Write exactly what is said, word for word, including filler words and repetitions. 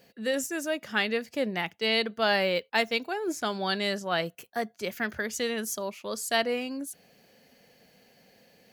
This is like kind of connected, but I think when someone is like a different person in social settings,